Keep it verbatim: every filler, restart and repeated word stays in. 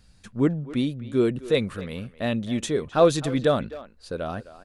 would be good thing for me, and you too. How is it to be done? Said I.